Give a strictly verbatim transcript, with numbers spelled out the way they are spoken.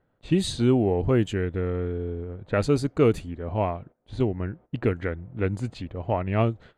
其实我会觉得，假设是个体的话，就是我们一个人人自己的话，你要